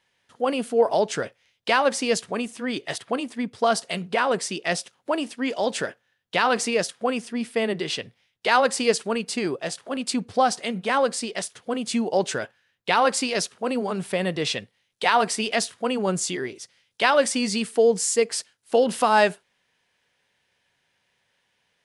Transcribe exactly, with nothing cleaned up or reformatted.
twenty-four Ultra, Galaxy S twenty-three, S twenty-three Plus, and Galaxy S twenty-three Ultra, Galaxy S twenty-three Fan Edition, Galaxy S twenty-two, S twenty-two Plus, and Galaxy S twenty-two Ultra, Galaxy S twenty-one Fan Edition, Galaxy S twenty-one Series, Galaxy Z Fold six, Fold five,